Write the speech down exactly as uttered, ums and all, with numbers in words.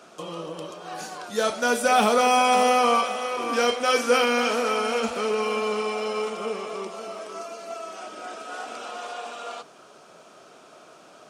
يا ابن زهراء يا ابن زهراء